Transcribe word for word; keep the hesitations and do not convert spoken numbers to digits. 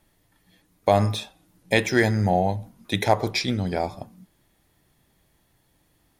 Band, Adrian Mole, Die Cappuccino-Jahre.